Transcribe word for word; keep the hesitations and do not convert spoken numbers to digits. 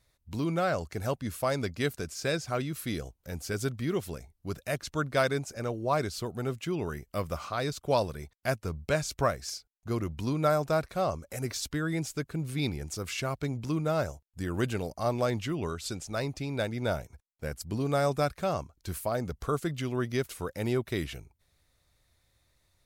Blue Nile can help you find the gift that says how you feel and says it beautifully, with expert guidance and a wide assortment of jewelry of the highest quality at the best price. Go to Blue Nile dot com and experience the convenience of shopping Blue Nile, the original online jeweler since nineteen ninety-nine. That's Blue Nile dot com to find the perfect jewelry gift for any occasion.